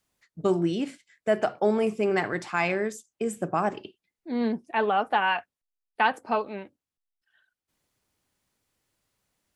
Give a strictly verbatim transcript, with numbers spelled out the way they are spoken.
belief that the only thing that retires is the body. Mm, I love that. That's potent.